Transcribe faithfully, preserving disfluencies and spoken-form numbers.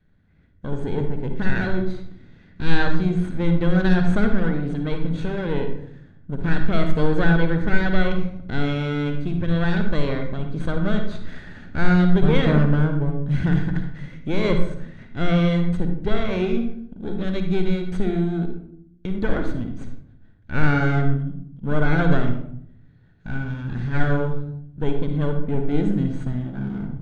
Goes to Ithaca College. Uh, she's been doing our summaries and making sure that the podcast goes out every Friday and keeping it out there. Thank you so much. Um, but yeah. Yes. And today we're going to get into endorsements. Um, what are they? Uh, how they can help your business and uh,